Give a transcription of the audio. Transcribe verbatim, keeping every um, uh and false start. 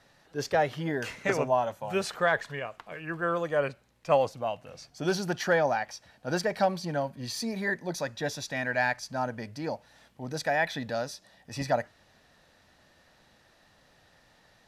This guy here is a lot of fun. This cracks me up. You really got to tell us about this. So this is the trail axe. Now this guy comes, you know, you see it here, it looks like just a standard axe, not a big deal. But what this guy actually does is he's got a